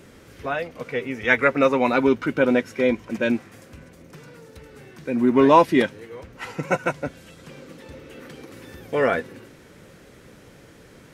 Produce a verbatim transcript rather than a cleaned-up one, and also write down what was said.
Flying? Okay, easy. Yeah, grab another one. I will prepare the next game and then then we will laugh here. There you go. All right.